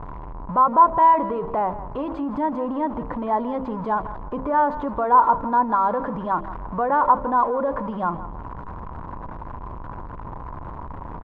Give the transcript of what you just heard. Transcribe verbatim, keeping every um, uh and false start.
बाबा भैड़ देवता है। ये चीज़ां जेहड़ियां दिखने वालियां चीज़ां इतिहास च बड़ा अपना नां रखदियां, बड़ा अपना ओह रखदियां।